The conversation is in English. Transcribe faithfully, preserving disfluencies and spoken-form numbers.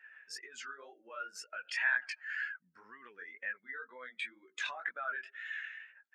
Israel was attacked brutally, and we are going to talk about it